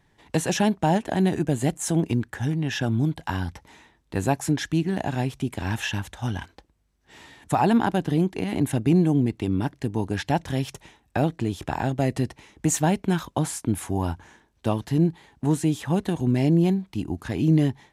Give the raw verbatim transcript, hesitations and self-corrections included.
Es erscheint bald eine Übersetzung in kölnischer Mundart. Der Sachsenspiegel erreicht die Grafschaft Holland. Vor allem aber dringt er in Verbindung mit dem Magdeburger Stadtrecht, örtlich bearbeitet, bis weit nach Osten vor, dorthin, wo sich heute Rumänien, die Ukraine,